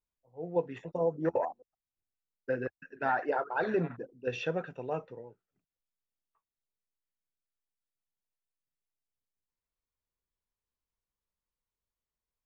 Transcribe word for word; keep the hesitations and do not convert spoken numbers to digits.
هو بيشوطها هو بيقع. ده ده, ده يا معلم، ده, ده الشبكه طلعت تراب.